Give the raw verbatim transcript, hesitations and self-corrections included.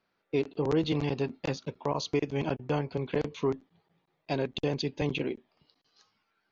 It originated as a cross between a Duncan grapefruit and a Dancy tangerine.